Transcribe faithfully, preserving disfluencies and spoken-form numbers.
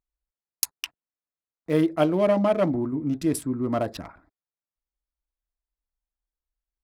Ei aluora mar rambulu nitie sulwe marachar.